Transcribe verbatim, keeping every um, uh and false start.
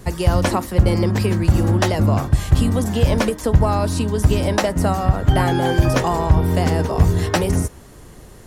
A girl tougher than imperial leather. He was getting bitter while she was getting better. Diamonds are forever. Miss